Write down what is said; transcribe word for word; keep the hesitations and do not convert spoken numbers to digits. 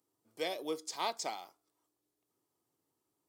bet with Tata.